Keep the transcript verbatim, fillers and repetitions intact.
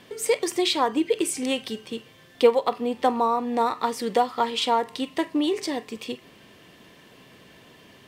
से उसने शादी भी इसलिए की थी कि वो अपनी तमाम नाआसूदा ख्वाहिशात की तकमील चाहती थी।